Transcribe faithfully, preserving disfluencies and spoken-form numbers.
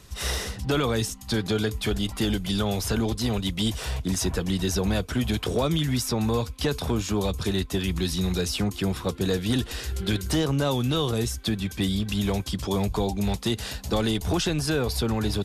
Dans le reste de l'actualité, le bilan s'alourdit en Libye. Il s'établit désormais à plus de trois mille huit cents morts, quatre jours après les terribles inondations qui ont frappé la ville de Derna au nord-est du pays. Bilan qui pourrait encore augmenter dans les prochaines heures selon les autorités.